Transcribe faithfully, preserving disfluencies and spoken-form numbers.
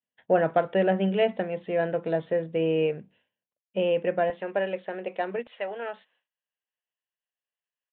Bueno, aparte de las de inglés, también estoy llevando clases de eh, preparación para el examen de Cambridge C uno. No sé.